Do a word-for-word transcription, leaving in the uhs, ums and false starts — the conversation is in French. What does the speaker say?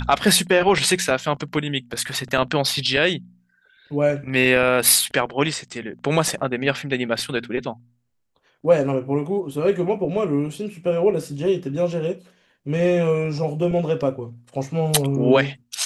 Après, super-héros, je sais que ça a fait un peu polémique parce que c'était un peu en C G I, Ouais. mais euh, Super Broly, c'était le... pour moi, c'est un des meilleurs films d'animation de tous les temps. Ouais, non, mais pour le coup, c'est vrai que moi, pour moi, le film super-héros, la C G I était bien géré, mais euh, j'en redemanderai pas, quoi. Franchement, euh, Ouais.